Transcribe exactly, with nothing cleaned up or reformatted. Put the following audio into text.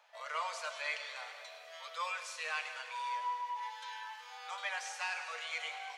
O rosa bella, o dolce anima mia, non me lasciar morire in